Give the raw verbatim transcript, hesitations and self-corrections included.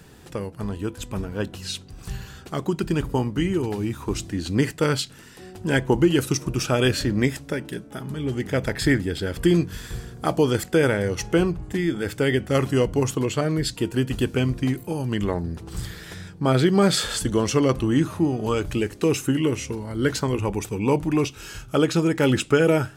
Ο Παναγιώτης Παναγάκης. Ακούτε την εκπομπή «Ο ήχος της νύχτας», μια εκπομπή για αυτούς που τους αρέσει η νύχτα και τα μελωδικά ταξίδια σε αυτήν, από Δευτέρα έως Πέμπτη, Δευτέρα και Τετάρτη ο Απόστολος Άνης και Τρίτη και Πέμπτη ο Μιλών. Μαζί μας στην κονσόλα του ήχου ο εκλεκτός φίλος, ο Αλέξανδρος Αποστολόπουλος. Αλέξανδρε, καλησπέρα.